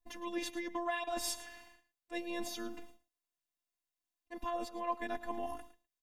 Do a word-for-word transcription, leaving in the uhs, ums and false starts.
to release for you Barabbas? They answered. And Pilate's going, okay, now come on.